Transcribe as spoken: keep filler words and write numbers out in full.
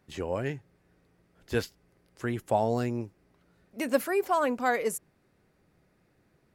joy? Just free falling? The free falling part is